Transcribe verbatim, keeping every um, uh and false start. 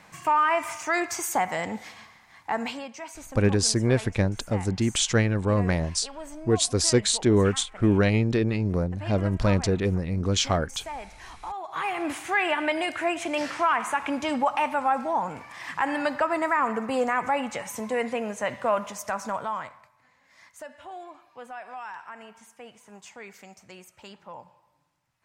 five through to seven, um, he addresses some But it is significant of the deep strain of romance which the six Stuarts who reigned in England have implanted in the English heart. I am free, I'm a new creation in Christ, I can do whatever I want. And then we're going around and being outrageous and doing things that God just does not like. So Paul was like, right, I need to speak some truth into these people.